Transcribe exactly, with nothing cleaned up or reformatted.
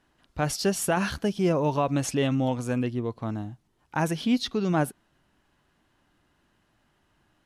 پس چه سخته که یه عقاب مثل یه مرغ زندگی بکنه. از هیچ کدوم از